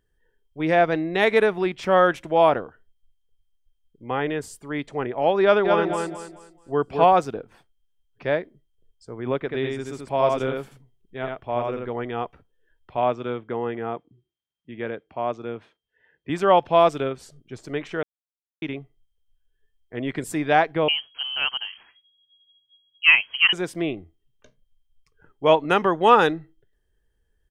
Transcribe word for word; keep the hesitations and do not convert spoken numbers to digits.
we have a negatively charged water, minus three twenty. All the other, the other ones, ones were positive. Okay, so we look at these. This, this is positive. positive. Yeah, yeah, positive going up, positive going up. You get it, positive. These are all positives, just to make sure it's eating. And you can see that go. What does this mean? Well, number one,